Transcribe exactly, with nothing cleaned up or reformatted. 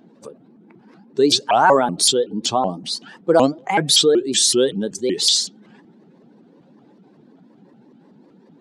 These are uncertain times, but I'm absolutely certain of this.